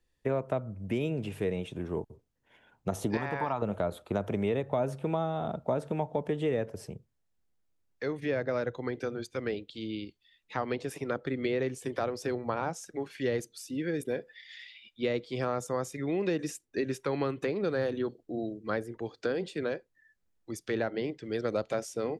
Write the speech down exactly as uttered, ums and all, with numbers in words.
ela tá bem diferente do jogo. Na segunda É, temporada, no caso, que na primeira é quase que uma, quase que uma cópia direta, assim. eu vi a galera comentando isso também, que realmente, assim, na primeira eles tentaram ser o máximo fiéis possíveis, né? E aí que em relação à segunda, eles eles estão mantendo, né, ali o, o mais importante, né? O espelhamento mesmo, a adaptação.